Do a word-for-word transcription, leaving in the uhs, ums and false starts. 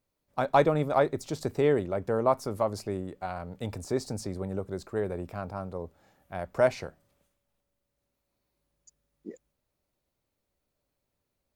I, I don't even, I, it's just a theory. Like, there are lots of, obviously, um, inconsistencies when you look at his career, that he can't handle uh, pressure.